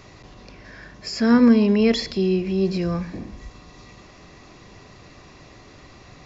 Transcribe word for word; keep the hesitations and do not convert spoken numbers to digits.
самые мерзкие видео